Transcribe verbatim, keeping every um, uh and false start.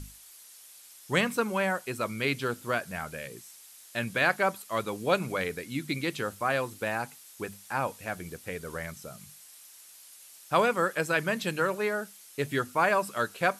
Ransomware is a major threat nowadays, and backups are the one way that you can get your files back without having to pay the ransom. However, as I mentioned earlier, if your files are kept